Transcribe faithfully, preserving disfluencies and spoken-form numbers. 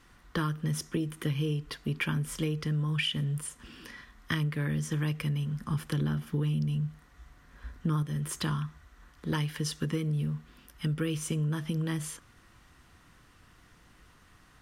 Darkness breeds the hate we translate emotions. Anger is a reckoning of the love waning. Northern Star, life is within you, embracing nothingness.